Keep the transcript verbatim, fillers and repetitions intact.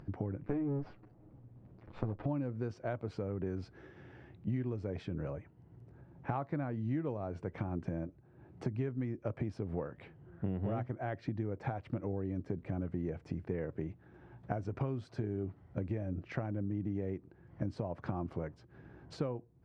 important things. So the point of this episode is utilization, really. How can I utilize the content to give me a piece of work mm-hmm. where I can actually do attachment-oriented kind of E F T therapy, as opposed to, again, trying to mediate and solve conflict. So